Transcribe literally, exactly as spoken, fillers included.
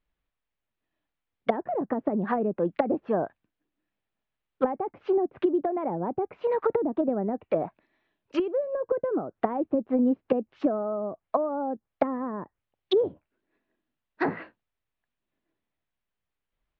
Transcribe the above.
だから傘に入れと言ったでしょう。私の付き人なら私のことだけではなくて、自分のことも大切にしてちょうだい。